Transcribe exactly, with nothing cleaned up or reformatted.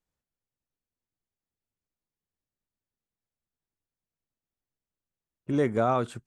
Que legal, tipo,